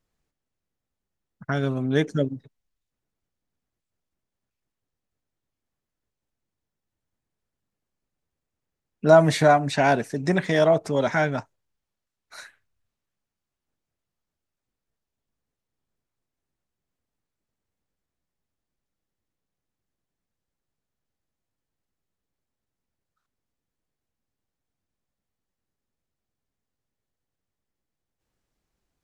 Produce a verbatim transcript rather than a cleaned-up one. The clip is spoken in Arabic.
حاجة بملكها. لا، مش مش عارف، اديني خيارات ولا حاجة.